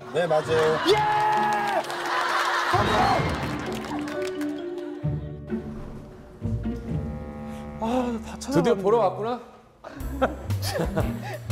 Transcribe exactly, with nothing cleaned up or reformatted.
네, 맞아요. 예! 아, 다 찾아. 드디어 보러 왔구나?